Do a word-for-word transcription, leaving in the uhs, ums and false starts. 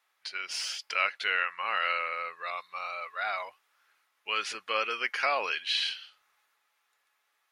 Just Doctor Amara Rama Rao was the butt of the college.